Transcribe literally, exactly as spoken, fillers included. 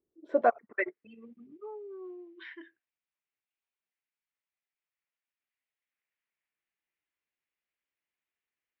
Sotaque expresivo, no.